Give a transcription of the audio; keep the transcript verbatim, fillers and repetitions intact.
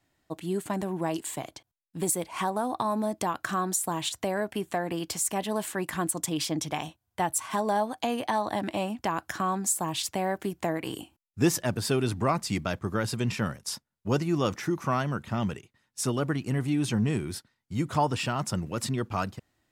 help you find the right fit. Visit helloalma.com slash therapy thirty to schedule a free consultation today. That's helloalma.com slash therapy thirty. This episode is brought to you by Progressive Insurance. Whether you love true crime or comedy, celebrity interviews or news, you call the shots on what's in your podcast.